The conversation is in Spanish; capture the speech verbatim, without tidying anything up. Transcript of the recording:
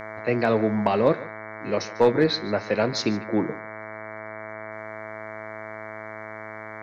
tenga algún valor, los pobres nacerán sin culo.